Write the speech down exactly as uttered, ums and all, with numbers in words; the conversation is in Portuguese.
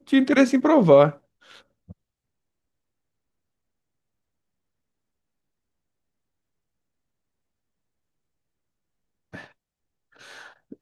tinha interesse em provar.